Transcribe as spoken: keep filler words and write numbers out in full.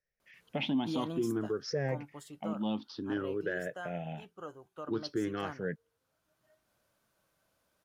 Especially myself being a member of SAG, I would love to know that uh, what's being offered